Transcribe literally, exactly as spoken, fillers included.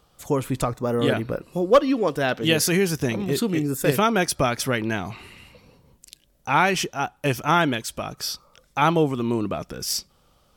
Of course, we've talked about it already, yeah. but well, what do you want to happen? Yeah, here? So here's the thing. I'm assuming it, it, the same. If I'm Xbox right now, I, sh- I if I'm Xbox, I'm over the moon about this.